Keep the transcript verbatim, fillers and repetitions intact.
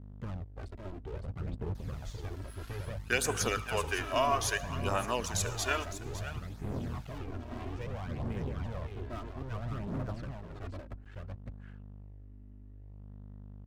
Jeesukselle tuotiin aasi ja hän nousi sen selkään.